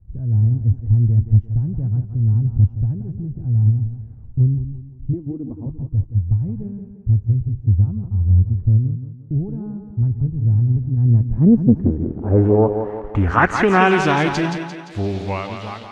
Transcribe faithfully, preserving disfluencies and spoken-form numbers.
allein, es kann der Verstand, der rationale Verstand ist nicht allein. Und hier wurde behauptet, dass die beide tatsächlich zusammenarbeiten können oder man könnte sagen, miteinander tanzen können. Also die rationale Seite, wo man sagt,